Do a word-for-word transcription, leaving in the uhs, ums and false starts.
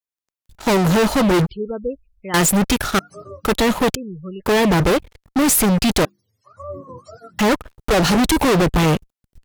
সংঘৰ্ষ বৃদ্ধিৰ বাবে ৰাজনৈতিক সাংবাদিকতাৰ সৈতে মিহলি কৰাৰ বাবে মই চিন্তিত। প্ৰভাৱিত কৰিব পাৰে।